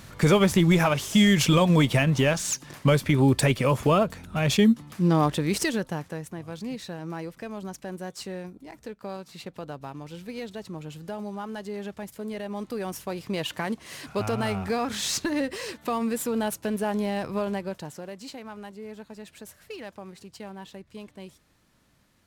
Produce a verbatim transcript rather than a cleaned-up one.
Because obviously we have a huge long weekend, yes? Most people will take it off work, I assume? No oczywiście, że tak, to jest najważniejsze. Majówkę można spędzać jak tylko ci się podoba. Możesz wyjeżdżać, możesz w domu. Mam nadzieję, że państwo nie remontują swoich mieszkań, bo to A. najgorszy pomysł na spędzanie wolnego czasu. Ale dzisiaj mam nadzieję, że chociaż przez chwilę pomyślicie o naszej pięknej